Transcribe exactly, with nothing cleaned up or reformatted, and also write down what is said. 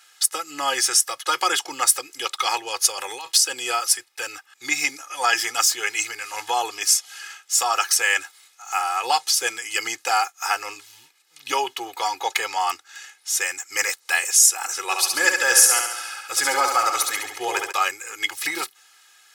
naisesta tai pariskunnasta, jotka haluavat saada lapsen ja sitten mihinlaisiin asioihin ihminen on valmis saadakseen ää, lapsen ja mitä hän on joutuukaan kokemaan sen menettäessään, sen lapsen menettäessään. Siinä kasvaa tämmöistä niinku puolittain niinku flirt,